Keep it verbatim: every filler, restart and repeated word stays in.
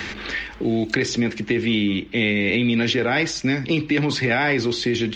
o crescimento que teve é, em Minas Gerais, né? Em termos reais, ou seja,